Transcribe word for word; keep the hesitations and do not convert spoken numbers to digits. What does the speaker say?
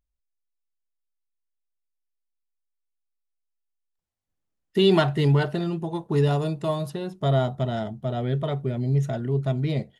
Sí, Martín, voy a tener un poco de cuidado entonces para, para, para ver, para cuidar mi salud también.